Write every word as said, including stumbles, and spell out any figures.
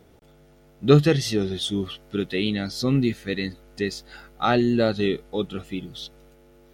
Dos tercios de sus proteínas son diferentes a las de otros virus.